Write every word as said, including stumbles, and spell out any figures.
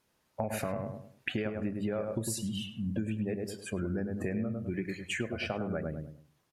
Enfin, Pierre dédia aussi une devinette sur le même thème de l'écriture à Charlemagne.